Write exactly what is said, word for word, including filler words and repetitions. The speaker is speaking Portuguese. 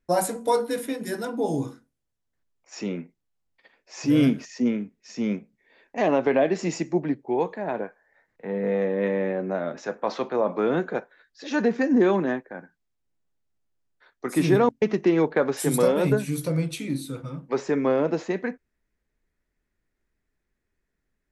Lá você pode defender na boa. Sim, sim, Né? sim, sim. É, na verdade, assim, se publicou, cara, é, na- você passou pela banca, você já defendeu, né, cara? Porque Sim, geralmente tem o que você justamente, manda, justamente isso. Aham. você manda, sempre